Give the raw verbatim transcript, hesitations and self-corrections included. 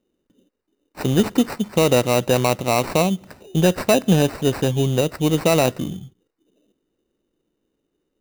Zum wichtigsten Förderer der Madrasa in der zweiten Hälfte des Jahrhunderts wurde Saladin.